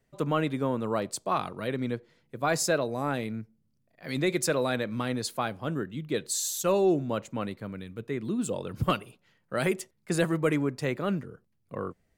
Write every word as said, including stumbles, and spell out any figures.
the money to go in the right spot, right? I mean, if, if I set a line, I mean, they could set a line at minus five hundred. You'd get so much money coming in, but they'd lose all their money, right? Because everybody would take under or